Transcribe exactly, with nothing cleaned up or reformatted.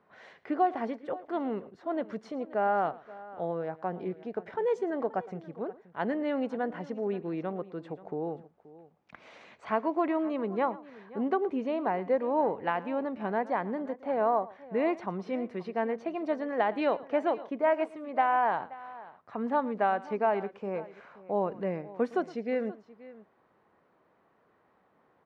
그걸 다시 조금 손에 붙이니까 어 약간 읽기가 편해지는 것 같은 기분? 아는 내용이지만 다시 보이고 이런 것도 좋고. 사구구육님은요. 운동 디제이 말대로 라디오는 변하지 않는 듯해요. 늘 점심 두 시간을 책임져주는 라디오 계속 기대하겠습니다. 감사합니다. 제가 이렇게 어, 네. 벌써 지금